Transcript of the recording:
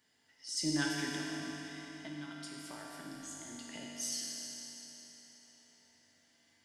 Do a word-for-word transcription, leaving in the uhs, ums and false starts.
Soon after dawn, and not too far from the sand pits.